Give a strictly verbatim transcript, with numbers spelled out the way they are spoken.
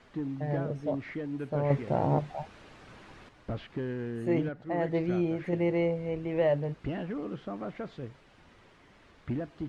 tu me eh, gardes so. Une chienne de pas chienne. Parce que sì, il a trouvé eh, devi tenere il livello. Puis un jour, il s'en va chasser. Puis la petite